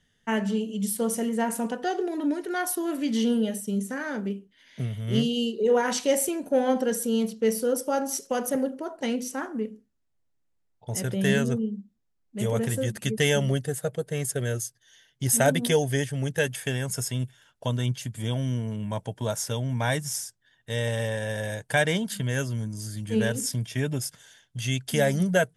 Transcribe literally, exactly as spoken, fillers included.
e de socialização. Tá todo mundo muito na sua vidinha, assim, sabe? Uhum. E eu acho que esse encontro, assim, entre pessoas pode, pode ser muito potente, sabe? Com É certeza. bem, bem Eu por essa acredito que via, tenha assim. muito essa potência mesmo. E sabe que Uhum. eu vejo muita diferença, assim, quando a gente vê um- uma população mais é, carente mesmo, nos- em diversos Sim, sentidos, de que sim. ainda